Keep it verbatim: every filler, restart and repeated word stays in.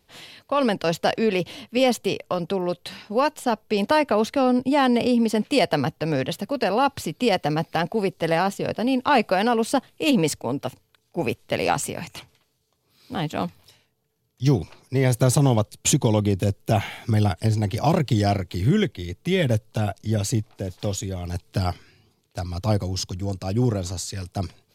kolmetoista yli. Viesti on tullut WhatsAppiin. Taikausko on jäänne ihmisen tietämättömyydestä. Kuten lapsi tietämättään kuvittelee asioita, niin aikojen alussa ihmiskunta kuvitteli asioita. Näin se on. Juu, niinhän sitä sanovat psykologit, että meillä ensinnäkin arkijärki hylkii tiedettä ja sitten tosiaan, että tämä taikausko juontaa juurensa sieltä